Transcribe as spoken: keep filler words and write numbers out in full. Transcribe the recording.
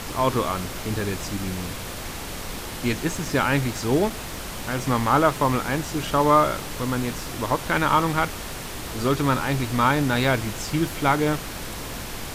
Auto an, hinter der Ziellinie. Jetzt ist es ja eigentlich so, als normaler Formel eins Zuschauer, wenn man jetzt überhaupt keine Ahnung hat, sollte man eigentlich meinen, naja, die Zielflagge